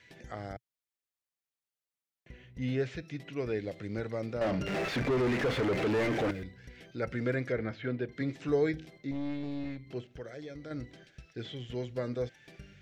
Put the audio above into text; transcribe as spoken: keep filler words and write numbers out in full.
a Y ese título de la primera banda psicodélica se lo pelean con el, la primera encarnación de Pink Floyd. Y pues por ahí andan esos dos bandas